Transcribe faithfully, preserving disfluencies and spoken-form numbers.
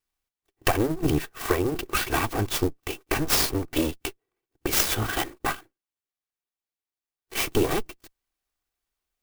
Dann lief Frank im Schlafanzug den ganzen Weg bis zur Rennbahn. Direkt